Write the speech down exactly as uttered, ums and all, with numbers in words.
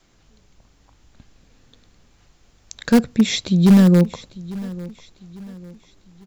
как пишет единорог